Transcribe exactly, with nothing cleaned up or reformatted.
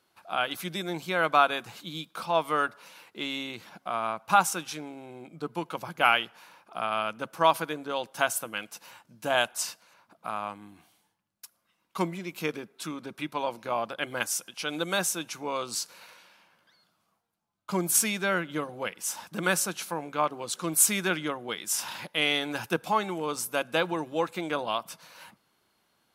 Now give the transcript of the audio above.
Uh, if you didn't hear about it, he covered a uh, passage in the book of Haggai, uh, the prophet in the Old Testament, that um, communicated to the people of God a message. And the message was, consider your ways. The message from God was, consider your ways. And the point was that they were working a lot,